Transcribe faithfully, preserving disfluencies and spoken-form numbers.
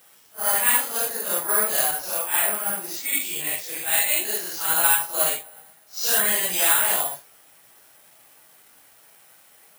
Well, I haven't looked at the rota, so I don't know who's preaching next week. I think this is my last, like, sermon in the aisle.